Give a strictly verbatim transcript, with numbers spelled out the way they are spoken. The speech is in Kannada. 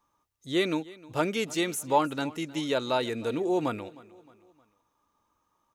ಏನು ಭಂಗಿ ಜೇಮ್ಸ್ ಬಾಂಡ್ ನಂತಿದ್ದೀಯಲ್ಲಾ ಎಂದನು ಓಮನು.